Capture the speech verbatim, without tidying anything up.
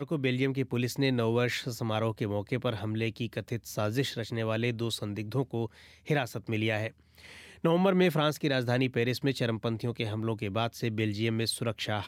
को बेल्जियम की पुलिस ने नववर्ष समारोह के मौके पर हमले की कथित साजिश रचने वाले दो संदिग्धों को हिरासत में लिया है। नवंबर में फ्रांस की राजधानी पेरिस में चरमपंथियों के हमलों के बाद से बेल्जियम में सुरक्षा